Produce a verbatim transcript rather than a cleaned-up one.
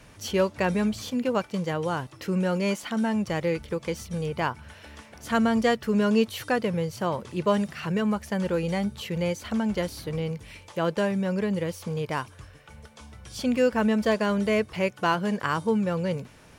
지역 감염 신규 확진자와 두 명의 사망자를 기록했습니다. 사망자 두 명이 추가되면서 이번 감염 확산으로 인한 주내 사망자 수는 여덟 명으로 늘었습니다. 신규 감염자 가운데 백사십구 명은